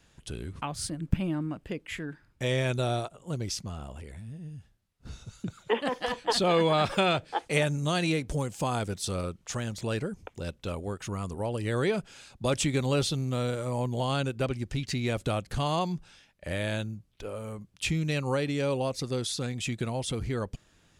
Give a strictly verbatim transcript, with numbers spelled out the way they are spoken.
to. I'll send Pam a picture. And uh, let me smile here. so uh, and ninety-eight point five, it's a translator that uh, works around the Raleigh area. But you can listen uh, online at W P T F dot com and uh, tune in radio, lots of those things. You can also hear a